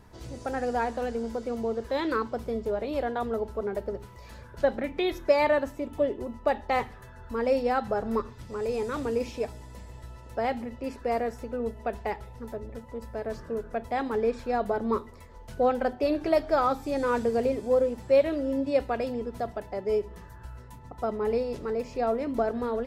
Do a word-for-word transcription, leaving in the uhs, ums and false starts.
இப்போ நடக்குது ஆயிரத்தி தொள்ளாயிரத்தி முப்பத்தி ஒம்பது டு நாற்பத்தஞ்சு வரை இரண்டாம் உலகப் போர் நடக்குது. இப்போ பிரிட்டிஷ் பேரரசிற்குள் உட்பட்ட மலேயா பர்மா, மலேயானா மலேசியா, இப்போ பிரிட்டிஷ் பேரரசுகள் உட்பட்ட இப்போ பிரிட்டிஷ் பேரரசுகள் உட்பட்ட மலேசியா பர்மா போன்ற தென்கிழக்கு ஆசிய நாடுகளில் ஒரு பெரும் இந்திய படை நிறுத்தப்பட்டது. அப்போ மலே மலேசியாவிலையும் பர்மாவிலையும்